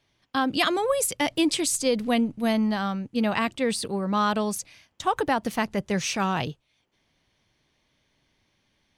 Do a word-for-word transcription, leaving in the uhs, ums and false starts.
Um, yeah, I'm always uh, interested when, when um, you know, actors or models talk about the fact that they're shy.